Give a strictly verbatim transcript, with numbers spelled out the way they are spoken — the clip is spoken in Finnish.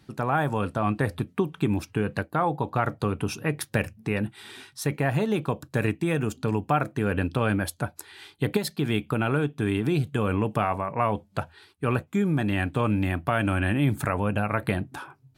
laivoilta on tehty tutkimustyötä kaukokartoituseksperttien sekä helikopteritiedustelupartioiden toimesta ja keskiviikkona löytyi vihdoin lupaava lautta, jolle kymmenien tonnien painoinen infra voidaan rakentaa.